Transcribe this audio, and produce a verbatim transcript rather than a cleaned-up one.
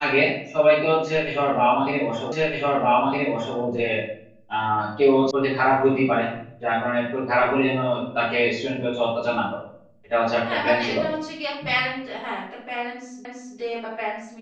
আগে সবাইকে হচ্ছে সবার বাবা মাকে নিয়ে বসে হচ্ছে সবার বাবা মাকে নিয়ে বসে যে আহ কেউ প্রতি খারাপ হইতেই পারে, যার কারণে একটু খারাপ হলে যেন তাকে স্টুডেন্ট হচ্ছে অত্যাচার না করে। এটা হচ্ছে একটা হ্যাঁ প্ল্যান মানে ছিল। এটা হচ্ছে কি প্যারেন্ট, হ্যাঁ একটা প্যারেন্টস ডে বা প্যারেন্টস